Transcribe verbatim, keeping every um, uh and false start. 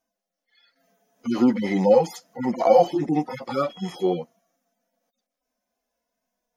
Darüber hinaus kommt er auch in den Karpaten vor.